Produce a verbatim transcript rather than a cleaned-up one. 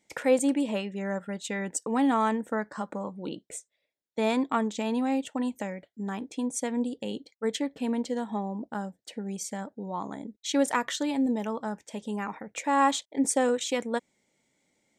The crazy behavior of Richards went on for a couple of weeks. Then, on January twenty-third, nineteen seventy-eight, Richard came into the home of Teresa Wallin. She was actually in the middle of taking out her trash, and so she had left